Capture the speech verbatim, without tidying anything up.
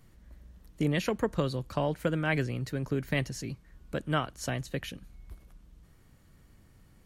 The initial proposal called for the magazine to include fantasy, but not science fiction.